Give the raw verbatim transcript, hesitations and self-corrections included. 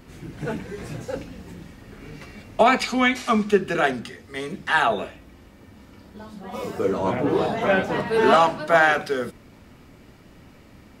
Uitgooien om te drinken, met een elle. Lampetten.